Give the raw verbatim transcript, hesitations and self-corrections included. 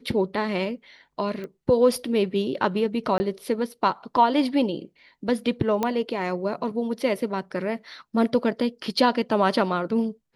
छोटा है। और पोस्ट में भी अभी अभी कॉलेज से बस कॉलेज भी नहीं, बस डिप्लोमा लेके आया हुआ है, और वो मुझसे ऐसे बात कर रहा है, मन तो करता है खिंचा के तमाचा मार दूं।